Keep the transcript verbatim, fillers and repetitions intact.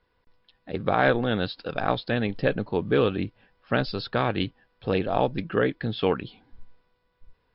A violinist of outstanding technical ability, Francescatti played all the great concerti.